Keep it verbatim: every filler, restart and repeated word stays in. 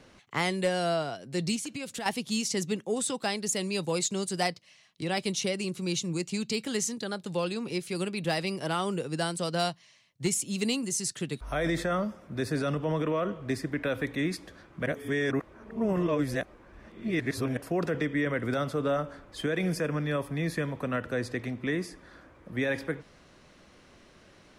And uh, the D C P of Traffic East has been oh so kind to send me a voice note so that, you know, I can share the information with you. Take a listen, turn up the volume if you're going to be driving around Vidhan Soudha this evening. This is critical. Hi Disha, this is Anupam Agarwal, D C P Traffic East. At four thirty p m at Vidhan Soudha, swearing in ceremony of new C M of Karnataka is taking place. We are expecting